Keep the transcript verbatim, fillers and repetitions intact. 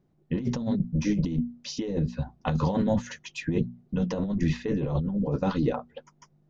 L'étendue des pièves a grandement fluctué, notamment du fait de leur nombre variable.